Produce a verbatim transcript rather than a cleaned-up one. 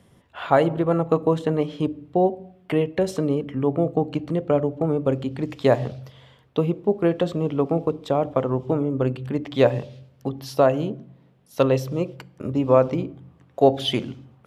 High everyone, आपका question है Hippocrates ने लोगों को कितने प्रारूपों में वर्गीकृत किया है। तो हिप्पोक्रेटस ने लोगों को चार प्रारूपों में वर्गीकृत किया है, उत्साही, श्लेष्मिक, विवादी, कोपशील।